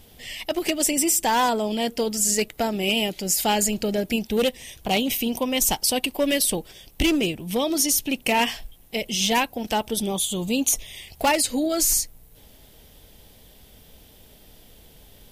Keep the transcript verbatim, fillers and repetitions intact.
É porque vocês instalam, né, todos os equipamentos, fazem toda a pintura para, enfim, começar. Só que começou. Primeiro, vamos explicar, é, já contar para os nossos ouvintes quais ruas